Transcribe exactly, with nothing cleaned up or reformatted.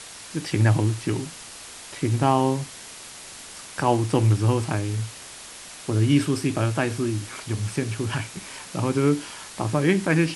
就停了好久，停到高中的时候才我的艺术细胞又再次涌现出来，然后就打算诶再去